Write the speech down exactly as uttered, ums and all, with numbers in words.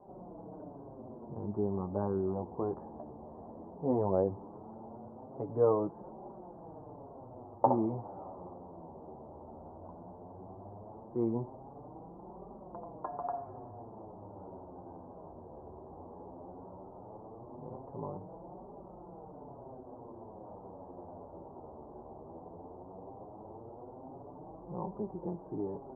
I'm doing my battery real quick. Anyway, it goes E, C, oh, come on, I don't think you can see it.